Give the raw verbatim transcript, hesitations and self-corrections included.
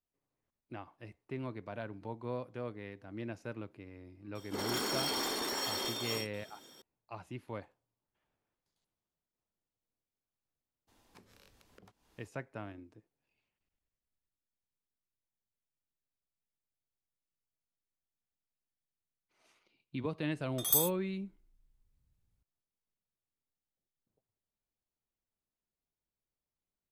No, eh, tengo que parar un poco, tengo que también hacer lo que, lo que me gusta, así que as- así fue, exactamente. ¿Y vos tenés algún hobby?